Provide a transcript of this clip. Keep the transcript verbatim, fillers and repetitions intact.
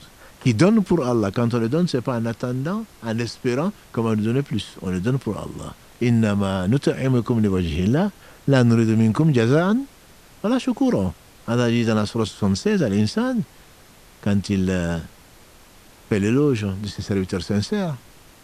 qui donne pour Allah. Quand on le donne, ce n'est pas en attendant, en espérant qu'on va nous donner plus. On le donne pour Allah. Innama nut'imukum liwajhillah la nuridu minkum jaza'an wala shukura. Allah dit dans la sourate soixante-seize à l'insan, quand il euh, fait l'éloge de ses serviteurs sincères,